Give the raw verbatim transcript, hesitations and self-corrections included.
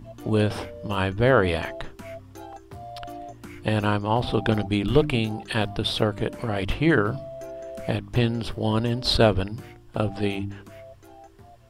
with my Variac. And I'm also going to be looking at the circuit right here at pins one and seven of the